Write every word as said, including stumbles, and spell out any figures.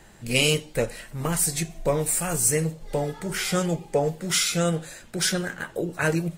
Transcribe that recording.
Guenta, massa de pão, fazendo pão, puxando o pão, puxando, puxando ali o